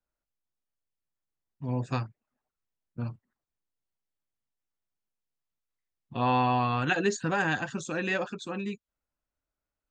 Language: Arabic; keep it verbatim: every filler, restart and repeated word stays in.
اه فاهم فاهم. اه لا لسه بقى اخر سؤال ليا واخر سؤال ليك.